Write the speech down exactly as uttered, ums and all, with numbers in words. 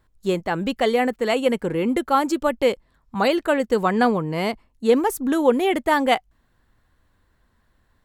என் தம்பி கல்யாணத்துல எனக்கு ரெண்டு காஞ்சி பட்டு, மயில் கழுத்து வண்ணம் ஒன்னு, எம் எஸ் ப்ளூ ஒன்னு எடுத்தாங்க.